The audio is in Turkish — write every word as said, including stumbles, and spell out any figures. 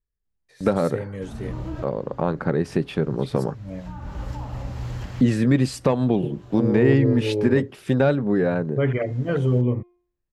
Doğru. Sevmiyoruz diye. Doğru. Ankara'yı seçiyorum o zaman. Yani. İzmir İstanbul. Bu neymiş? Oo. Direkt final bu yani. Da gelmez oğlum.